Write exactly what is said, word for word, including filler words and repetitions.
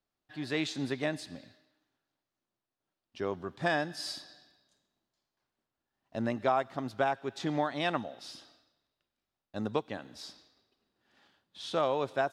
accusations against me. Job repents, and then God comes back with two more animals, and the book ends. So if that's